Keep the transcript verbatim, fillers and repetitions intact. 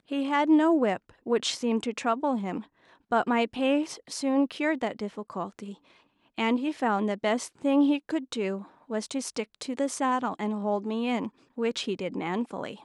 He had no whip, which seemed to trouble him, but my pace soon cured that difficulty, and he found the best thing he could do was to stick to the saddle and hold me in, which he did manfully.